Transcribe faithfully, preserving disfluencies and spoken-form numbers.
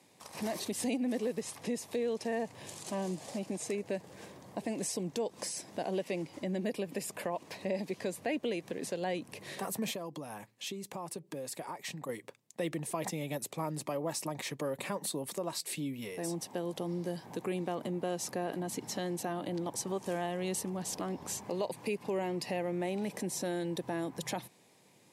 You can actually see in the middle of this, this field here, um, you can see the, I think there's some ducks that are living in the middle of this crop here because they believe that it's a lake. That's Michelle Blair. She's part of Burscough Action Group. They've been fighting against plans by West Lancashire Borough Council for the last few years. They want to build on the, the Greenbelt in Burscough, and as it turns out in lots of other areas in West Lancs. A lot of people around here are mainly concerned about the traffic